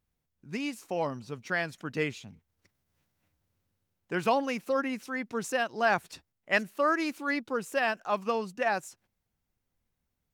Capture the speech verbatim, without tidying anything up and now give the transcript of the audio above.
these forms of transportation. There's only thirty-three percent left, and thirty-three percent of those deaths